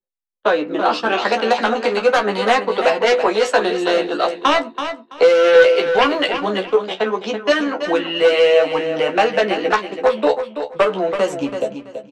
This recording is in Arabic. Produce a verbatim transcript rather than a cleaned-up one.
طيب من اشهر الحاجات اللي احنا ممكن نجيبها من هناك وتبقى هدايا كويسه للاصحاب، آه البن البن التركي حلو جدا، والملبن اللي محشي فستق برضه ممتاز جدا.